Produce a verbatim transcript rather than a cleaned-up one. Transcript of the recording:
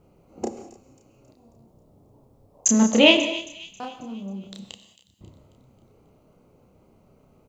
Смотреть бесплатно мультики.